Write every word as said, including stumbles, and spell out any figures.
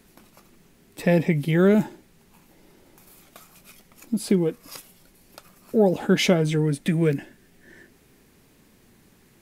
Ted Higuera. Let's see what Orel Hershiser was doing.